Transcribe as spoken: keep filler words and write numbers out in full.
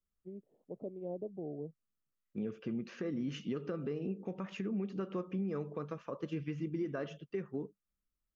Hum, Uma caminhada boa. E eu fiquei muito feliz. E eu também compartilho muito da tua opinião quanto à falta de visibilidade do terror